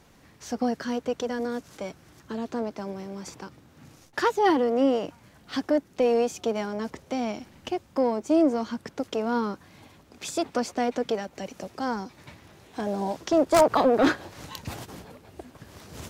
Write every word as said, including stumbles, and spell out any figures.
すごい快適だなって改めて思いました。カジュアルに履くっていう意識ではなくて、結構ジーンズを履く時はピシッとしたい時だったりとか、あの緊張感が